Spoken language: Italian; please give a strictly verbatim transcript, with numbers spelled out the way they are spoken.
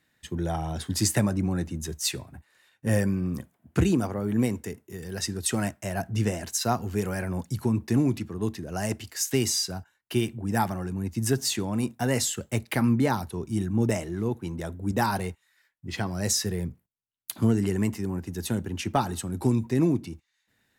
sulla, sul sistema di monetizzazione. Ehm, prima probabilmente eh, la situazione era diversa, ovvero erano i contenuti prodotti dalla Epic stessa che guidavano le monetizzazioni. Adesso è cambiato il modello, quindi a guidare, diciamo, ad essere uno degli elementi di monetizzazione principali sono i contenuti